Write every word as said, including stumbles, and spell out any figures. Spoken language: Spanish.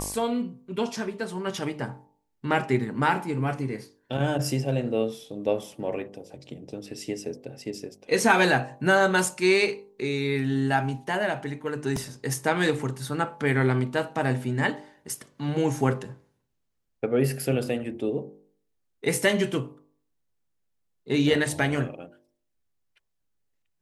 Son dos chavitas o una chavita. Mártir, mártir, mártires. Ah, sí salen dos, dos morritos aquí, entonces sí es esta, sí es esta. Esa, vela, nada más que eh, la mitad de la película tú dices, está medio fuertezona, pero la mitad para el final está muy fuerte. Pero dices que solo está en YouTube. Está en YouTube eh, y en español. Ah,